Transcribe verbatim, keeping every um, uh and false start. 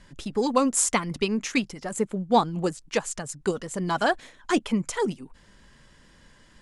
People won't stand being treated as if one was just as good as another, I can tell you.